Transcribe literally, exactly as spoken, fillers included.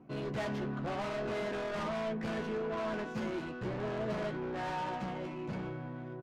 that you call later on, cause you wanna say goodnight.